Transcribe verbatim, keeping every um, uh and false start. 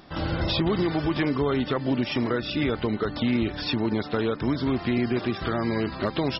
Сегодня мы будем говорить о будущем России, о том, какие сегодня стоят вызовы перед этой страной, о том, что